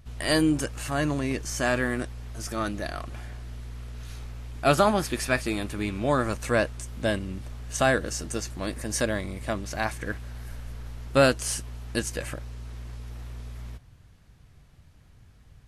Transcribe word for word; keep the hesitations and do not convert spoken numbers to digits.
And finally, Saturn has gone down. I was almost expecting him to be more of a threat than Cyrus at this point, considering he comes after. But it's different.